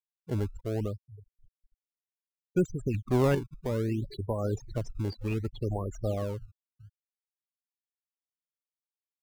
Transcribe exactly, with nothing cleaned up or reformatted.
in the corner. This is a great way to advise customers whether to my cloud.